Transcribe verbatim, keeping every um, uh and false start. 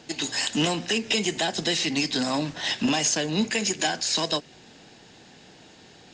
Não tem candidato definido, não, mas sai um candidato só da